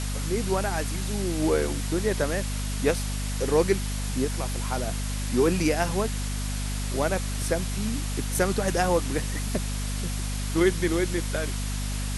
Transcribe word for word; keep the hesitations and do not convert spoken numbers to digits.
ميد وانا عزيزو والدنيا تمام. يس الراجل بيطلع في الحلقه يقول لي يا اهوج، وانا ابتسامتي ابتسامه واحد اهوج بجد. الودن الودن الثاني.